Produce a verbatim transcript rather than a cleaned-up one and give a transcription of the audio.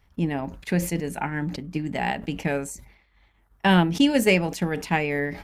you know, twisted his arm to do that because um, he was able to retire